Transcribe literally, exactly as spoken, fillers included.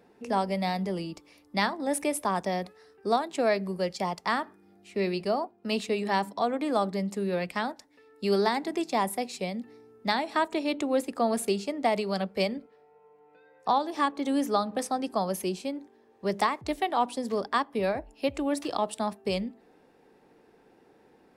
login and delete. Now let's get started. Launch your Google Chat app. Here we go. Make sure you have already logged into your account. You will land to the chat section. Now you have to head towards the conversation that you want to pin. All you have to do is long press on the conversation. With that, different options will appear. Head towards the option of pin.